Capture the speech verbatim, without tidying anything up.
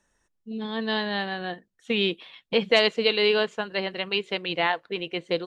No, no, no, no, no. Sí, este, a veces yo le digo eso a Andrés y Andrés me dice, mira, tiene que ser